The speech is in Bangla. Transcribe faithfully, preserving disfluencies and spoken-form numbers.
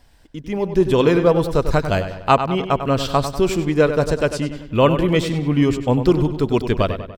ইতিমধ্যে জলের ব্যবস্থা থাকায় আপনি আপনার স্বাস্থ্য সুবিধার কাছাকাছি লন্ড্রি মেশিনগুলিও অন্তর্ভুক্ত করতে পারেন।